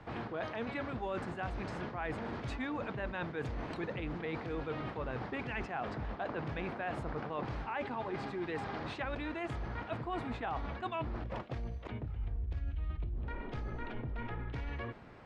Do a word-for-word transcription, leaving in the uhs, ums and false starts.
where M G M Rewards has asked me to surprise two of their members with a makeover before their big night out at the Mayfair Supper Club. I can't wait to do this. Shall we do this? Of course we shall. Come on.